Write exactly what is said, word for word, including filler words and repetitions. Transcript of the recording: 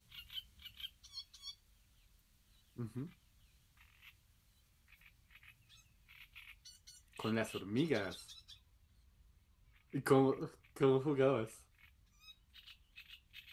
Ujú. Con las hormigas. ¿Y cómo, cómo jugabas?